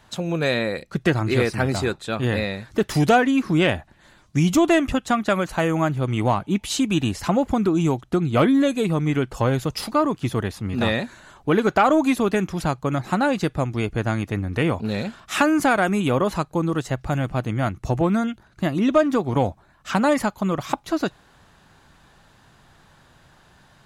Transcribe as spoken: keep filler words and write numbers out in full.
청문회 그때 당시였습니다. 예, 당시였죠. 예. 예. 근데 두 달 이후에 위조된 표창장을 사용한 혐의와 입시비리, 사모펀드 의혹 등 열네 개 혐의를 더해서 추가로 기소를 했습니다. 네. 원래 그 따로 기소된 두 사건은 하나의 재판부에 배당이 됐는데요. 네. 한 사람이 여러 사건으로 재판을 받으면 법원은 그냥 일반적으로 하나의 사건으로 합쳐서